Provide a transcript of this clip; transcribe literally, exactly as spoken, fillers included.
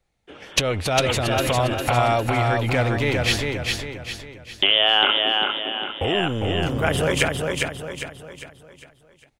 Joe Exotic's on the phone. Uh, we heard you got engaged. Yeah, yeah, yeah. Oh, congratulations.